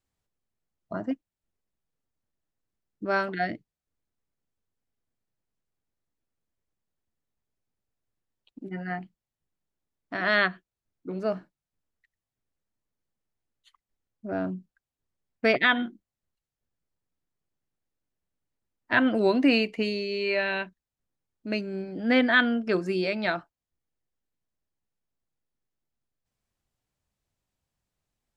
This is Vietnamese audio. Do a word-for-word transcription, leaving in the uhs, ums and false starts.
Quá thích. Vâng đấy. Nhà này. À, à đúng rồi. Vâng. Về ăn, ăn uống thì thì à, mình nên ăn kiểu gì anh nhở?